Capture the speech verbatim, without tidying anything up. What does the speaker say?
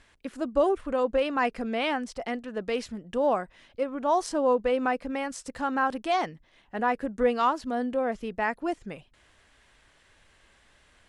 If the boat would obey my commands to enter the basement door, it would also obey my commands to come out again, and I could bring Ozma and Dorothy back with me.